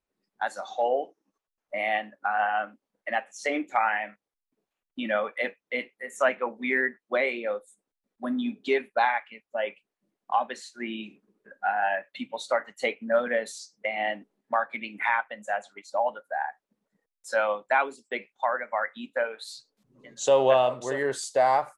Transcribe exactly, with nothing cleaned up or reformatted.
as a whole. And, um, and at the same time, you know, it, it it's like a weird way of when you give back, it's like, obviously uh, people start to take notice and marketing happens as a result of that. So that was a big part of our ethos. So um, were your staff